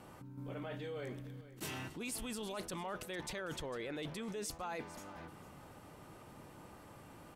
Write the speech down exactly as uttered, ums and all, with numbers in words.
What am I doing? Least weasels like to mark their territory, and they do this by...